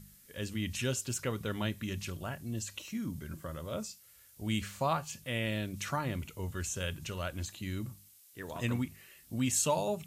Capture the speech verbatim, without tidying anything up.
as we just discovered there might be a gelatinous cube in front of us. We fought and triumphed over said gelatinous cube. You're welcome. And we, we solved